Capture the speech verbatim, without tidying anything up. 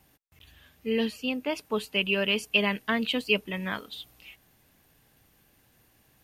Los dientes posteriores eran anchos y aplanados.